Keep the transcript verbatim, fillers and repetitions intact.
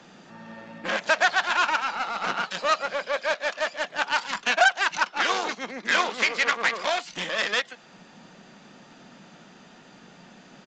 Lou, Lou, sind Sie noch bei Trost?